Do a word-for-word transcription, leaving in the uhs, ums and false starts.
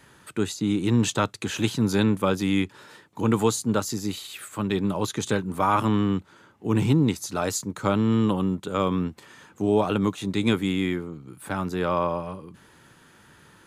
durch die Innenstadt geschlichen sind, weil sie im Grunde wussten, dass sie sich von den ausgestellten Waren ohnehin nichts leisten können und ähm, wo alle möglichen Dinge wie Fernseher,